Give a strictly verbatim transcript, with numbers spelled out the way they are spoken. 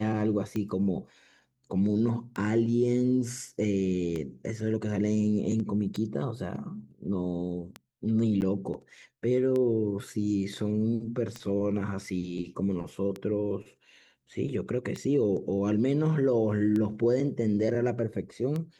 algo así como, como unos aliens, eh, eso es lo que sale en, en comiquita, o sea, no, ni loco, pero si son personas así como nosotros, sí, yo creo que sí, o, o al menos los, los puede entender a la perfección,